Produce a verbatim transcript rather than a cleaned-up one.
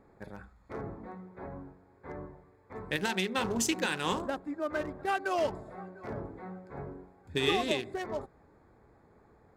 Es la misma música, ¿no? ¡Latinoamericanos! Sí.